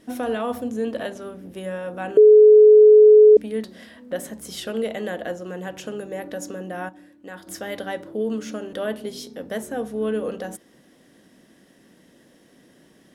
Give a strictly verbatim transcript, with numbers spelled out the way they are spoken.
verlaufen sind. Also wir waren gespielt. Das hat sich schon geändert. Also man hat schon gemerkt, dass man da nach zwei, drei Proben schon deutlich besser wurde und dass